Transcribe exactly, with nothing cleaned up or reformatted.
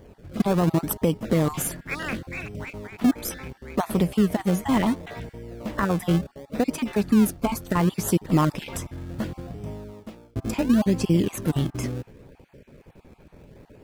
No one wants big bills. Oops, ruffled a few feathers there. Aldi, voted Britain's best value supermarket. Technology is great.